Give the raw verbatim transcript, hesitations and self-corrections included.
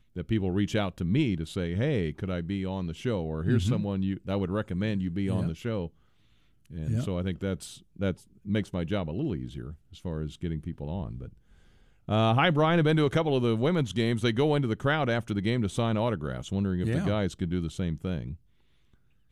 that people reach out to me to say, hey, could I be on the show? Or here's mm-hmm. someone you I would recommend you be yeah. on the show. And yeah. so I think that's that's makes my job a little easier as far as getting people on. But uh, hi, Brian. I've been to a couple of the women's games. They go into the crowd after the game to sign autographs, wondering if yeah. the guys could do the same thing.